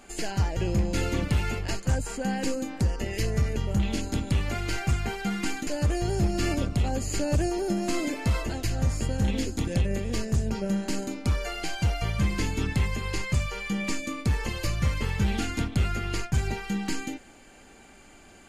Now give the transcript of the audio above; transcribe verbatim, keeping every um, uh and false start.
Selalu akan selalu terima. Terus seru akan selalu terima.